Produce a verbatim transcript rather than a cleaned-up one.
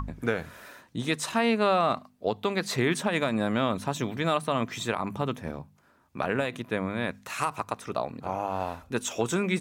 네. 이게 차이가 어떤 게 제일 차이가 있냐면 사실 우리나라 사람은 귀지를 안 파도 돼요. 말라있기 때문에 다 바깥으로 나옵니다. 아. 근데 젖은 귀,